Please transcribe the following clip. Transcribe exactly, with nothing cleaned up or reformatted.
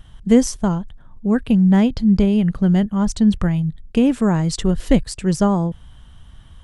This thought, working night and day in Clement Austin's brain, gave rise to a fixed resolve.